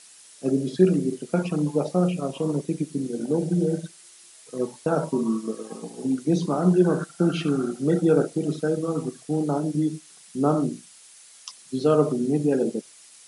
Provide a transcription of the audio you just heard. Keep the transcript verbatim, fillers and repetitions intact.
ادي بيصير البيوتريفاكشن مبيحصلش عشان نتيجة ان اللوبيات بتاعت الجسم عندي ما بتكونش ميديا بكتيريا سايبر، بتكون عندي نون ديزايربل ميديا للبكتيريا.